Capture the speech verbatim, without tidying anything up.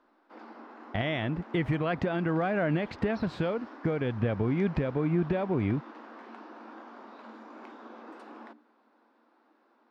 And if you'd like to underwrite our next episode, go to w w w